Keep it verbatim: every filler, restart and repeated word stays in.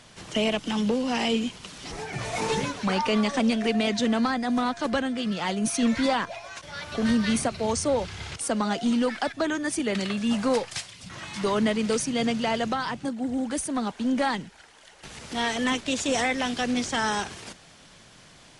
sa hirap ng buhay. May kanya-kanyang remedyo naman ang mga kabarangay ni Aling Cynthia. Kung hindi sa poso, sa mga ilog at balon na sila naliligo. Doon na rin daw sila naglalaba at naguhugas sa mga pinggan. Na, Naki-C R lang kami sa